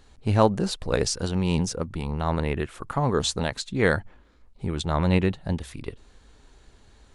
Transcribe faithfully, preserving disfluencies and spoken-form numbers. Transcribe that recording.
He held this place as a means of being nominated for Congress the next year. He was nominated and defeated.